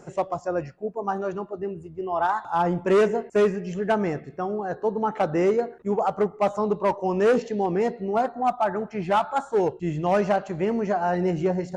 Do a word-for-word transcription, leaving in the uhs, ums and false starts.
sua parcela de culpa, mas nós não podemos ignorar a empresa fez o desligamento. Então, é toda uma cadeia e a preocupação do Procon neste momento não é com o apagão que já passou, que nós já tivemos a energia